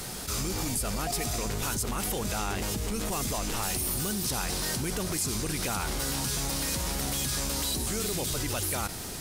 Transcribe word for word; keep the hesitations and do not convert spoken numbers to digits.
เมื่อคุณสามารถเช็ครถผ่านสมาร์ทโฟนได้เพื่อความปลอดภัยมั่นใจไม่ต้องไปศูนย์บริการด้วยระบบปฏิบัติการ